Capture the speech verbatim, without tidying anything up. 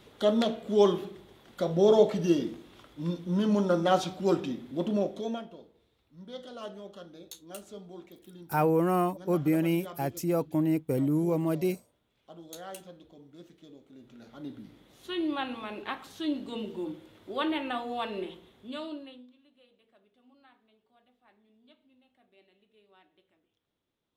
kana kuol ka boro kije mimun na nasi kuolti wotumo komanto àwòrán obìnrin àti ọkùnrin pẹ̀lú ọmọdé. suñ man-man ak suñ gëm-gëm wane na woon ne ñëw nañ ñu liggéey dëkk bi te mun naat nañ koo defaat ñun ñëpp ñu nekk benn liggéey waat dëkk bi.